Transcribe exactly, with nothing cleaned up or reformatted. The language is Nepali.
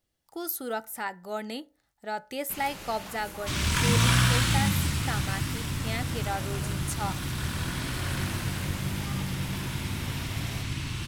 को सुरक्षा गर्ने र त्यसलाई कब्जा गर्ने टोली एउटा सिक्कामाथि फ्याँकेर रोजिन्छ।